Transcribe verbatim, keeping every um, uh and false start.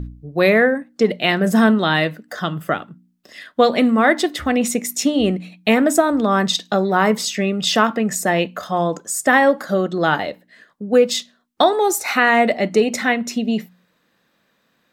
Where did Amazon Live come from? Well, in March of twenty sixteen, Amazon launched a live-streamed shopping site called Style Code Live, which almost had a daytime T V